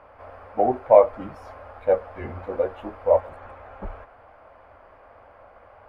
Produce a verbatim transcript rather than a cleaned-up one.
Both parties kept their intellectual property.